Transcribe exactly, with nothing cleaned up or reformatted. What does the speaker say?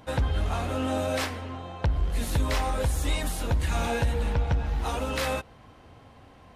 Out of luck, 'cause you always seem so kind. Out of luck.